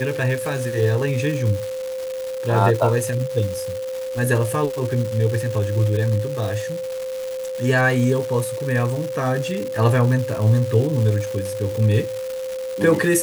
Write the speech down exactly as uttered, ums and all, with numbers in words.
era pra refazer ela em jejum, pra Ah, ver qual tá. vai ser a mudança. Mas ela falou que meu percentual de gordura é muito baixo, e aí eu posso comer à vontade. Ela vai aumentar, aumentou o número de coisas pra eu comer, pra eu Uhum. crescer